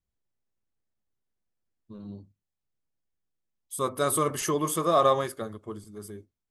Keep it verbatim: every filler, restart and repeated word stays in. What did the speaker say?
Hmm. Bu saatten sonra bir şey olursa da aramayız kanka polisi deseydin.